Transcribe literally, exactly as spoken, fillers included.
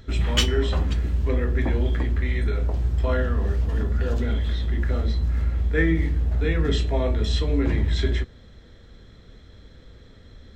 Responders, whether it be the O P P, the fire, or, or your paramedics, because they they respond to so many situations.